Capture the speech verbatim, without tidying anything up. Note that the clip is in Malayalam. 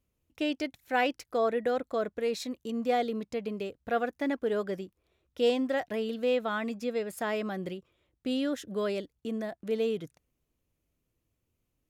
Dedicated freight corridor corporation India ലിമിറ്റഡിന്റെ പ്രവർത്തന പുരോഗതി കേന്ദ്ര റെയിൽവേ വാണിജ്യ വ്യവസായ മന്ത്രി പീയൂഷ് ഗോയൽ ഇന്ന് വിലയിരുത്തി.